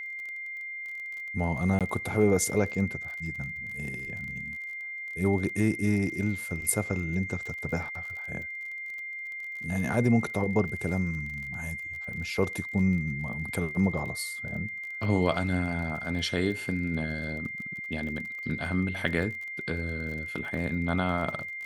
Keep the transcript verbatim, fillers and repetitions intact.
ما هو انا كنت حابب اسالك انت تحديدا إيه يعني، ايه وج... ايه ايه إيه الفلسفه اللي انت بتتبعها في الحياه؟ يعني عادي ممكن تعبر بكلام عادي، فاهم؟ مش شرط يكون م- كلام مجعلص، فاهم؟ هو انا انا شايف ان آه، يعني من من اهم الحاجات آه، في الحياة ان انا